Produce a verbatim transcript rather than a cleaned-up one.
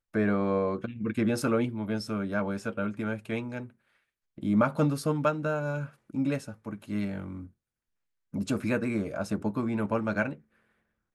Pero claro, porque pienso lo mismo, pienso ya puede ser la última vez que vengan. Y más cuando son bandas inglesas, porque mm, de hecho, fíjate que hace poco vino Paul McCartney